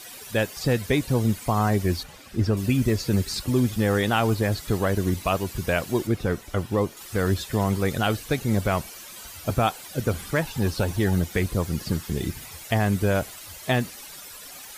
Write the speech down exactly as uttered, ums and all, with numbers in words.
that said Beethoven five is is elitist and exclusionary, and I was asked to write a rebuttal to that, which I, I wrote very strongly. And I was thinking about about the freshness I hear in a Beethoven symphony, and uh, and